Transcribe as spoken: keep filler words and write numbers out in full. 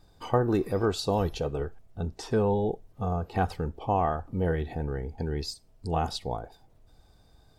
hardly ever saw each other until uh, Catherine Parr married Henry, Henry's last wife.